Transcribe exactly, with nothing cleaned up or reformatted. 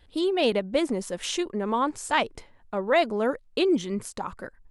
He made a business of shootin' 'em on sight, a reg'lar Injun stalker.